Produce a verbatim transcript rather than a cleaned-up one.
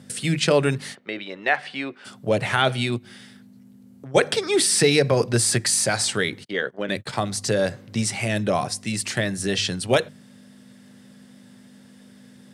a few children, maybe a nephew, what have you. What can you say about the success rate here when it comes to these handoffs, these transitions? What